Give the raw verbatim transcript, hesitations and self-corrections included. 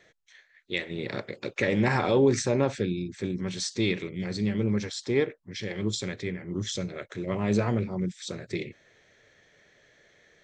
يعني كأنها أول سنة في ال- في الماجستير، لما عايزين يعملوا ماجستير مش هيعملوه في سنتين، يعملوه في سنة، لكن لو أنا عايز أعمل هعمل في سنتين.